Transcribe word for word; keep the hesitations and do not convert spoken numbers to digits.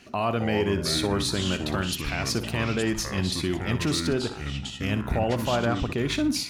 automated sourcing that turns passive candidates into interested and qualified applications?